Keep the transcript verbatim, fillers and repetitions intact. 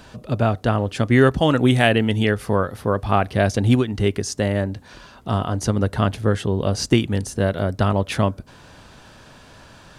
about Donald Trump. Your opponent, we had him in here for, for a podcast, and he wouldn't take a stand uh, on some of the controversial uh, statements that uh, Donald Trump